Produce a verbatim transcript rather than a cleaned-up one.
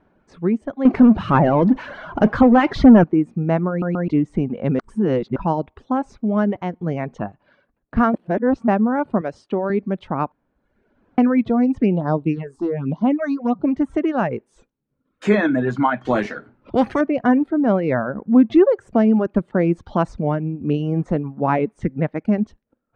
recently compiled a collection of these memory-reducing images called Plus One Atlanta, Confederate Memory from a Storied Metropolis. Henry joins me now via Zoom. Henry, welcome to City Lights. Kim, it is my pleasure. Well, for the unfamiliar, would you explain what the phrase plus one means and why it's significant?